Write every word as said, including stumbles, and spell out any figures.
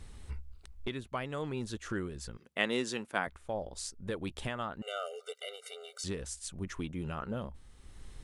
It is by no means a truism, and is in fact false, that we cannot know that anything exists which we do not know.